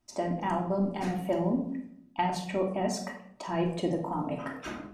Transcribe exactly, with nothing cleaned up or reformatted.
an album and a film, Astro-esque, tied to the comic.